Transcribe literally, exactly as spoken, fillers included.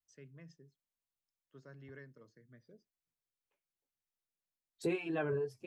seis meses. ¿Tú estás libre dentro de los seis meses? Sí, la verdad es que